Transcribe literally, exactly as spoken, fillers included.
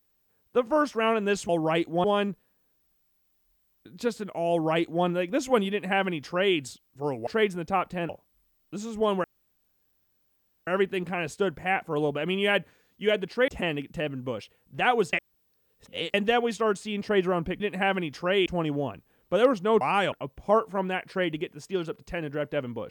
The first round in this all right one, just an all right one. Like this one, you didn't have any trades for a while. Trades in the top ten. This is one where everything kind of stood pat for a little bit. I mean, you had you had the trade ten to get Devin Bush. That was it. And then we started seeing trades around pick. Didn't have any trade twenty-one. But there was no trial apart from that trade to get the Steelers up to ten to draft Devin Bush.